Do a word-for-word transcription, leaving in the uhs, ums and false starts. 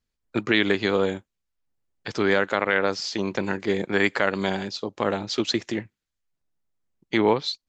el privilegio de estudiar carreras sin tener que dedicarme a eso para subsistir. ¿Y vos?